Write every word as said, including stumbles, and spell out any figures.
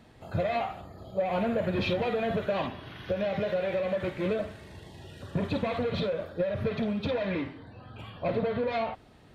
खरा आनंद म्हणजे शोभा देण्याचं काम त्याने आपल्या कार्यकालामध्ये केलं. पुढची पाच वर्ष या रस्त्याची उंची वाढली, आजूबाजूला